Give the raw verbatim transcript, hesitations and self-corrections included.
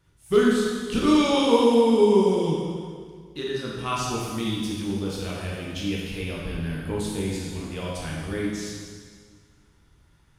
First kill! It is impossible for me to do a list without having G F K up in there. Ghostface is one of the all-time greats.